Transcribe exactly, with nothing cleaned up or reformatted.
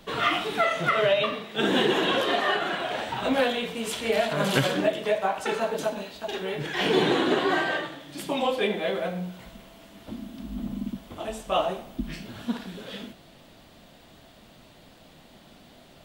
Lorraine. I'm going to leave these here and um, let you get back to tap it, tap it, tap the room. Just one more thing though. Um, I spy.